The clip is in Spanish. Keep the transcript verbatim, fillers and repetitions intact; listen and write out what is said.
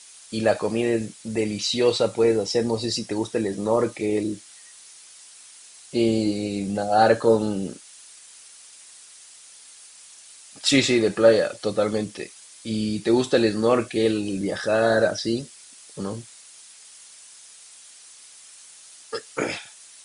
y la comida es deliciosa, puedes hacer, no sé si te gusta el snorkel, y nadar con... Sí, sí, de playa, totalmente. ¿Y te gusta el snorkel, viajar así, o no?